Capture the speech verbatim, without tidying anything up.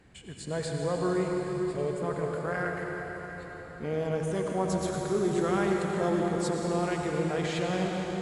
It's nice and rubbery, so it's not going to crack. And I think once it's completely dry, you can probably put something on it, give it a nice shine.